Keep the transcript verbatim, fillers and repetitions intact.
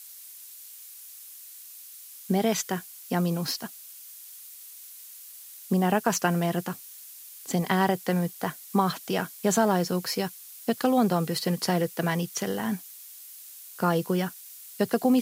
Merestä ja minusta. Minä rakastan merta, sen äärettömyyttä, mahtia ja salaisuuksia, jotka luonto on pystynyt säilyttämään itsellään. Kaikuja, jotka